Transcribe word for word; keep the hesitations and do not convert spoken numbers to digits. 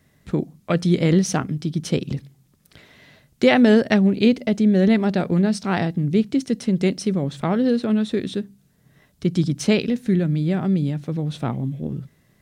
på, og de er alle sammen digitale. Dermed er hun et af de medlemmer, der understreger den vigtigste tendens i vores faglighedsundersøgelse. Det digitale fylder mere og mere for vores fagområde.